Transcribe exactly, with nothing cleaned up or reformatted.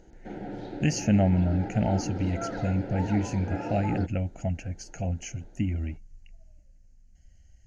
This phenomenon can also be explained by using the high and low context culture theory.